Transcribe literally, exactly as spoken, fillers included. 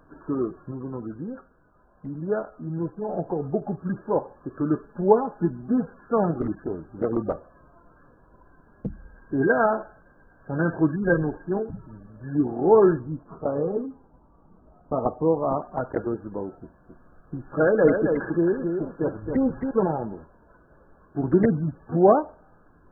ce que nous venons de dire, il y a une notion encore beaucoup plus forte, c'est que le poids fait descendre les choses vers le bas. Et là, on introduit la notion du rôle d'Israël par rapport à Akadosh Baruch Hu. Israël a été créé pour faire descendre, pour donner du poids